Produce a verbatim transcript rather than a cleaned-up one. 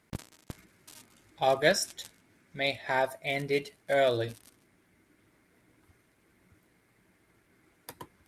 August may have ended early.